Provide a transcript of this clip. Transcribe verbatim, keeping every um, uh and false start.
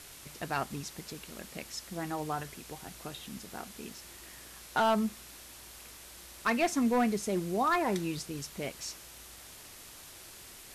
about these particular picks, because I know a lot of people had questions about these. Um, I guess I'm going to say why I use these picks.